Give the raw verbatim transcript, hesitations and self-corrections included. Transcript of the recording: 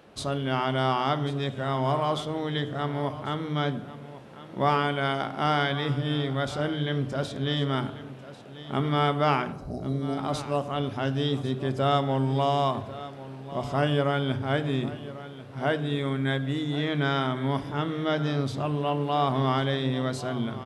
صل على عبدك ورسولك محمد وعلى آله وسلم تسليما. أما بعد، إن أصدق الحديث كتاب الله، وخير الهدي هدي نبينا محمد صلى الله عليه وسلم.